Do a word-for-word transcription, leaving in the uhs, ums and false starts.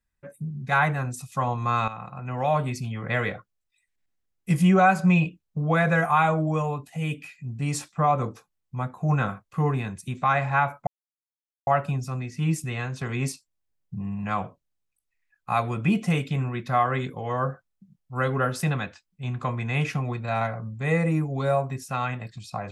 guidance from uh, a neurologist in your area. If you ask me whether I will take this product, Mucuna pruriens, if I have Parkinson's disease, the answer is no. I will be taking Ritari or regular Sinemet in combination with a very well-designed exercise